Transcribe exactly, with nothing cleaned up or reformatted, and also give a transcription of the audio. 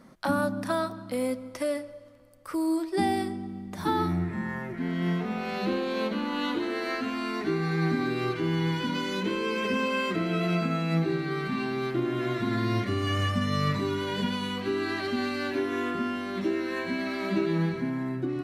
आता était coulé tard.